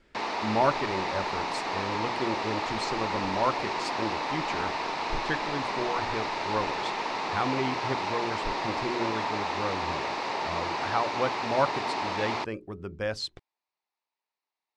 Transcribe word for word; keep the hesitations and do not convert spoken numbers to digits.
marketing efforts and looking into some of the markets in the future, particularly for hemp growers. How many hemp growers are continually going to grow here? Uh, how, what markets do they think were the best